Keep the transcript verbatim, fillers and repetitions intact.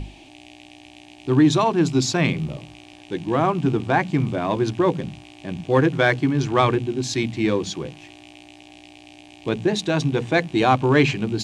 The result is the same, though. The ground to the vacuum valve is broken, and ported vacuum is routed to the C T O switch. But this doesn't affect the operation of the